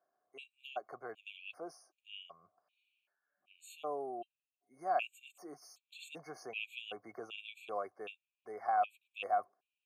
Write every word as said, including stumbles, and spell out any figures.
compared to The Office. Um, so yeah, it's, it's interesting, like because I feel like they they have they have